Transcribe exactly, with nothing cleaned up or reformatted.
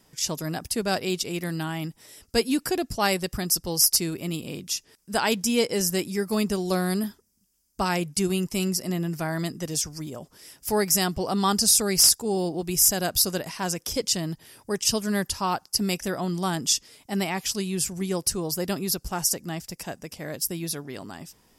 children up to about age eight or nine, but you could apply the principles to any age. The idea is that you're going to learn by doing things in an environment that is real. For example, a Montessori school will be set up so that it has a kitchen where children are taught to make their own lunch, and they actually use real tools. They don't use a plastic knife to cut the carrots. They use a real knife.